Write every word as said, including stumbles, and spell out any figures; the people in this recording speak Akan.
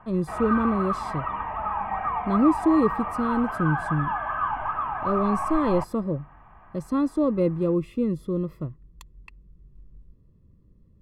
nsuo ma no yɛ hye. N'ahosuo yɛ fitaa ne tuntum. Ɛwɔ nsa a yɛsɔ hɔ. Ɛsan so wɔ baabi a wɔhwie nsuo no fa.